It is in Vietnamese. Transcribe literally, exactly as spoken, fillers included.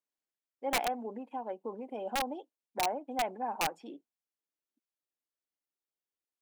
Nên là em muốn đi theo cái hướng như thế hơn ấy. Đấy, thế này mới là hỏi chị.